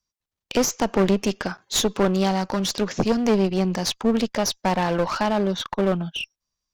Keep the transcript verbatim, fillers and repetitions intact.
Esta política suponía la construcción de viviendas públicas para alojar a los colonos.